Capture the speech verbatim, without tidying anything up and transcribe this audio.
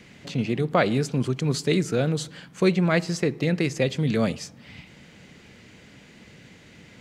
atingirem o país nos últimos seis anos foi de mais de setenta e sete milhões.